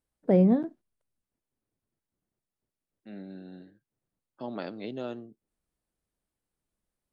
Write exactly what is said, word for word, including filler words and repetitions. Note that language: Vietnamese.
Tiện á. Ừm, Hông, mà em nghĩ nên